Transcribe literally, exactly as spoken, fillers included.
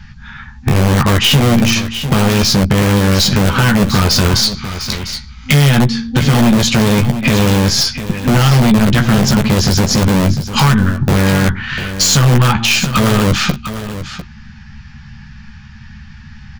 And there are huge bias and barriers in the hiring process. And the film industry is not only no different, in some cases it's even harder, where so much of